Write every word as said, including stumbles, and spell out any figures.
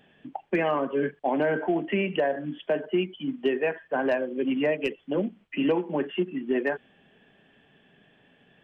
coupé en deux. On a un côté de la municipalité qui se déverse dans la rivière Gatineau, puis l'autre moitié qui se déverse